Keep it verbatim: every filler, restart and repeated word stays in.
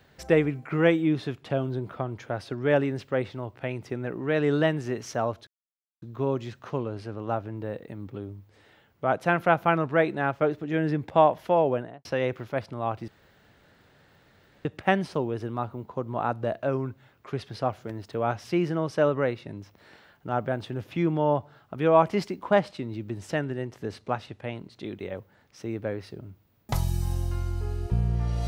David, great use of tones and contrasts, a really inspirational painting that really lends itself to the gorgeous colours of a lavender in bloom. Right, time for our final break now, folks, but join us in part four when S I A professional artists, the pencil wizard Malcolm Cudmore, add their own Christmas offerings to our seasonal celebrations. And I'll be answering a few more of your artistic questions you've been sending into the Splash of Paint studio. See you very soon.